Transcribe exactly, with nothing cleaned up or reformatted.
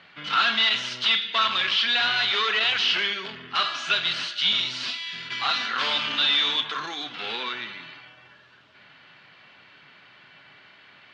О месте помышляю, решил обзавестись огромною трубой.